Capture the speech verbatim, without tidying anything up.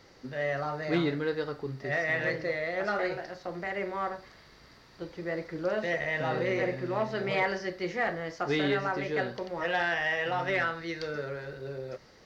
Ben, elle avait... Oui, elle me l'avait raconté. Elle, elle, était, elle avait... Elle, son père est mort de tuberculose, elle, elle avait... tuberculose mais oui. Elles étaient jeunes, sa oui, sœur elle avait jeunes. Quelques mois. Elle, a, elle avait envie de... de